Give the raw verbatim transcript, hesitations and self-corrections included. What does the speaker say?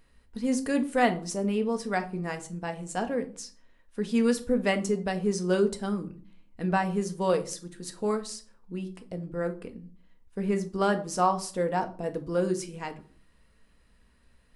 But his good friend was unable to recognize him by his utterance, for he was prevented by his low tone, and by his voice, which was hoarse, weak, and broken, for his blood was all stirred up by the blows he had